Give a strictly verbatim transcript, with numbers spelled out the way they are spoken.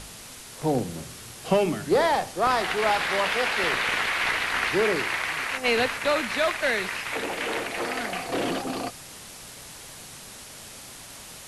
Homer. Homer. Yes, right. You have four fifty. Judy. Hey, let's go Jokers.